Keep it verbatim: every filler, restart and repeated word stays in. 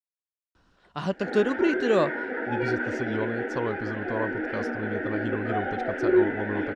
Aha, tak to je dobrý teda. Kdybyste se dívali celou epizodu tohle podcastu, najdete na hero hero tečka co lomeno